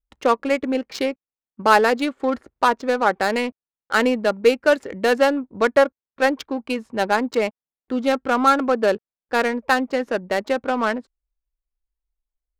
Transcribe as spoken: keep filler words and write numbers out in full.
chocolate milkshake, Balaji foods पाचवे वाटाणे आनी the bakers dozen butter crunch cookies नगांचें तुजें प्रमाण बदल कारण तांचे सद्याचे प्रमाण